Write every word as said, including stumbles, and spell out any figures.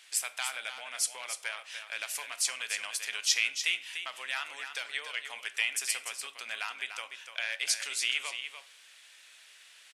statale, la buona scuola per eh, la formazione dei nostri docenti, ma vogliamo ulteriori competenze soprattutto nell'ambito eh, esclusivo